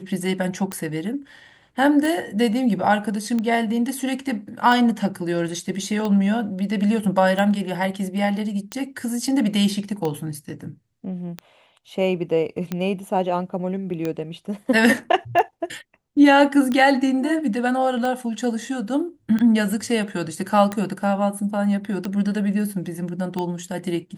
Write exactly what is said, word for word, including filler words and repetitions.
Sürprizi ben çok severim. Hem de dediğim gibi arkadaşım geldiğinde sürekli aynı takılıyoruz, işte bir şey olmuyor. Bir de biliyorsun bayram geliyor, herkes bir yerlere gidecek. Kız için de bir değişiklik olsun istedim. Hı hı. Şey bir de neydi, sadece Ankamol'ü mü biliyor demiştin. Evet. Ya kız geldiğinde bir de ben o aralar full çalışıyordum. Yazık şey yapıyordu, işte kalkıyordu kahvaltısını falan yapıyordu. Burada da biliyorsun bizim buradan dolmuşlar direkt